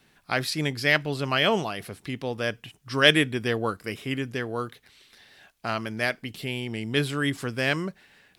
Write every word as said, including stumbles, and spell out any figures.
I've seen examples in my own life of people that dreaded their work. They hated their work, um, and that became a misery for them